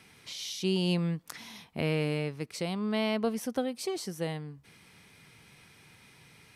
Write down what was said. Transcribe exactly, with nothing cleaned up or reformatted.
קשים, וקשיים בוויסות הרגשי, שזה